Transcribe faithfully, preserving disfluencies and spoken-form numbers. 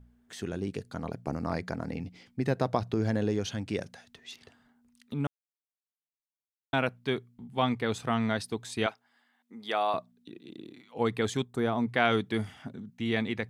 syksyllä liikekannallepanon aikana, niin mitä tapahtui hänelle, jos hän kieltäytyi siitä? No, määrätty vankeusrangaistuksia ja oikeusjuttuja on käyty. Tiedän itse